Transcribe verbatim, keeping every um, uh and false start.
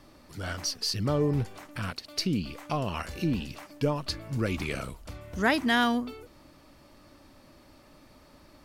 That's Simone at T R E dot radio. Right now.